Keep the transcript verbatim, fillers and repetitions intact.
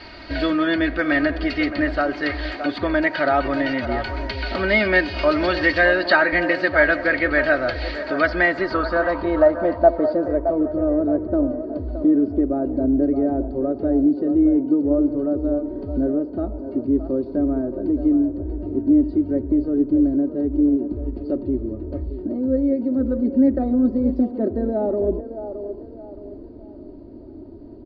जो उन्होंने मेरे पे मेहनत की थी इतने साल से, उसको मैंने ख़राब होने नहीं दिया। अब नहीं, मैं ऑलमोस्ट देखा जाए तो चार घंटे से पैडअप करके बैठा था, तो बस मैं ऐसे ही सोच रहा था कि लाइफ में इतना पेशेंस रखा हूँ, थोड़ा और रखता हूँ। फिर उसके बाद अंदर गया, थोड़ा सा इनिशियली एक दो बॉल थोड़ा सा नर्वस था क्योंकि फर्स्ट टाइम आया था, लेकिन इतनी अच्छी प्रैक्टिस और इतनी मेहनत है कि सब ठीक हुआ। नहीं, वही है कि मतलब इतने टाइमों से ये चीज़ करते हुए आ रहा हूँ।